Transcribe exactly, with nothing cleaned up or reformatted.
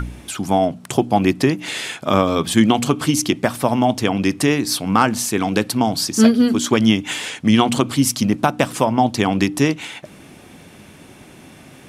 souvent trop endettés. Euh, c'est une entreprise qui est performante et endettée, son mal, c'est l'endettement. C'est ça mm-hmm. qu'il faut soigner. Mais une entreprise qui n'est pas performante et endettée,